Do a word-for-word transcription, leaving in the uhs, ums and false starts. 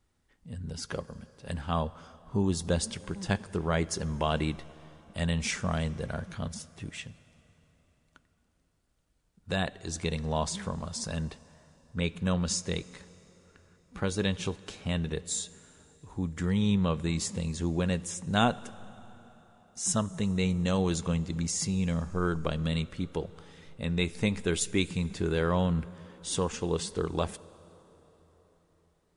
in this government, and how who is best to protect the rights embodied and enshrined in our Constitution. That is getting lost from us, and make no mistake, presidential candidates who dream of these things, who when it's not something they know is going to be seen or heard by many people, and they think they're speaking to their own socialist or left